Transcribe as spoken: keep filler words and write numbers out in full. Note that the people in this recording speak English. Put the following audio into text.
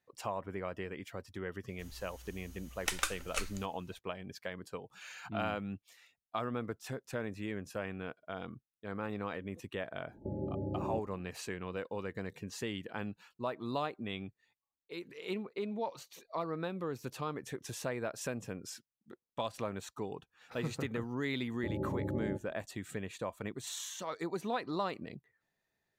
tarred with the idea that he tried to do everything himself, didn't he, and didn't play for the team, but that was not on display in this game at all. Mm. Um, I remember t- turning to you and saying that um, you know, Man United need to get a, a hold on this soon, or they're, or they're going to concede. And like lightning, it, in in what I remember as the time it took to say that sentence, Barcelona scored. They just did a really, really quick move that Eto'o finished off, and it was so it was like lightning.